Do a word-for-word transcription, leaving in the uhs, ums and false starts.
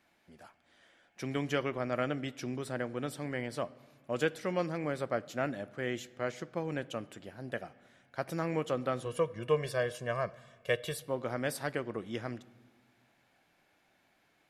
중동 지역을 관할하는 미 중부사령부는 성명에서 어제 트루먼 항모에서 발진한 에프에이 십팔 슈퍼호넷 전투기 한 대가 같은 항모 전단 소속 유도미사일 순양함 게티스버그 함의 사격으로 이 함